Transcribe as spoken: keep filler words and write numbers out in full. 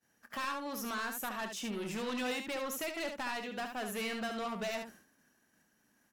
Carlos Massa Ratinho Júnior e pelo secretário da Fazenda Norberto